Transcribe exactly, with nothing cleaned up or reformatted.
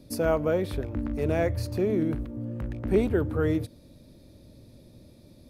Salvation. In Acts two, Peter preached